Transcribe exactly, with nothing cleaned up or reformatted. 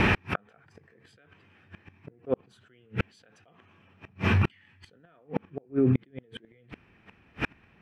Fantastic, accept. We've got the screen set up. So now what we'll be doing is we're going to